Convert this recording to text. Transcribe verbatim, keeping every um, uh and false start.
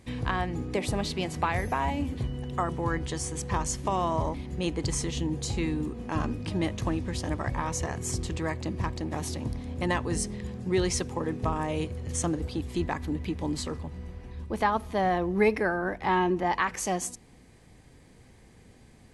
Um, there's so much to be inspired by. Our board just this past fall made the decision to um, commit twenty percent of our assets to direct impact investing, and that was really supported by some of the pe- feedback from the people in the circle. Without the rigor and the access